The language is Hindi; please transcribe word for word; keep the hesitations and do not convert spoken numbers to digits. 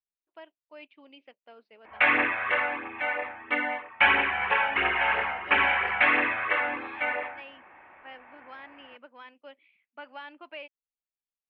पर कोई छू नहीं सकता उसे, बता। भगवान नहीं, भगवान नहीं है, भगवान को भगवान को पे